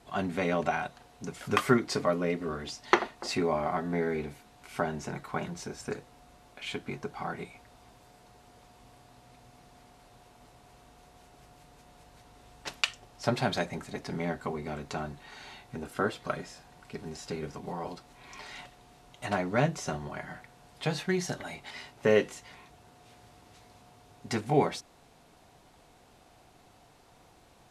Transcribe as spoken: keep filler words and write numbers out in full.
unveil that, the, the fruits of our laborers, to our, our myriad of friends and acquaintances that should be at the party. Sometimes I think that it's a miracle we got it done in the first place, given the state of the world. And I read somewhere, just recently, that divorce